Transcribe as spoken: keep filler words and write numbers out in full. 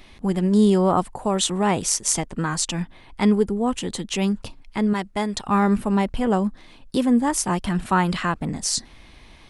"With a meal of coarse rice," said the master, "and with water to drink, and my bent arm for my pillow, even thus I can find happiness."